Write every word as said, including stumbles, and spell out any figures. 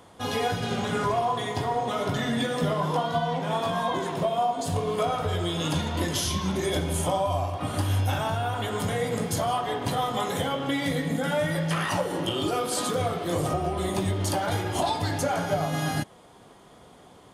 I'm your main target, come and help me ignite. The love struggle holding you tight. Hold me tight, dog.